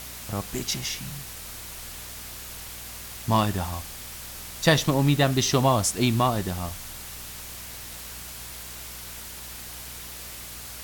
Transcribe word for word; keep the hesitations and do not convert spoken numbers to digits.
را بچشیم. مائده ها، چشم امیدم به شماست ای مائده ها.